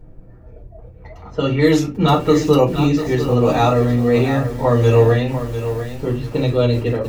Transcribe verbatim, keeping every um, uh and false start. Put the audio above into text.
So here's not this little piece, here's a little outer ring right here, or middle ring. We're just gonna go ahead and get our